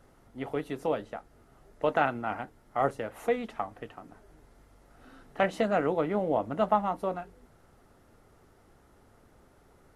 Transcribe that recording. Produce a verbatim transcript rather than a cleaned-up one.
你回去做一下，不但难，而且非常非常难。但是现在如果用我们的方法做呢，